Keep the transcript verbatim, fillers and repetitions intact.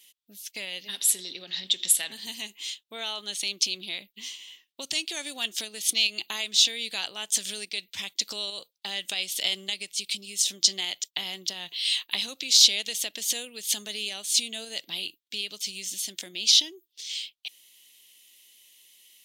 That's good. Absolutely, one hundred percent. We're all on the same team here. Well, thank you everyone for listening. I'm sure you got lots of really good practical advice and nuggets you can use from Jeanette. And uh, I hope you share this episode with somebody else you know that might be able to use this information.